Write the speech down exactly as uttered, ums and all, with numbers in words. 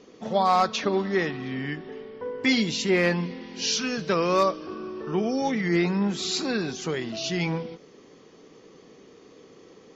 花秋月雨，必先施得如云似水心。